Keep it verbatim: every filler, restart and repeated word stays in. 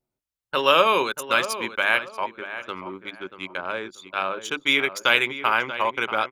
Hello, it's nice to be back talking some movies with you guys. Uh, it should be an exciting time talking about